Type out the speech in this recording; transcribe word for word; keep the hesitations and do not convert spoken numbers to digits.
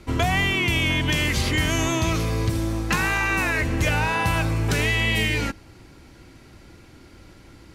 Baby shoes, I got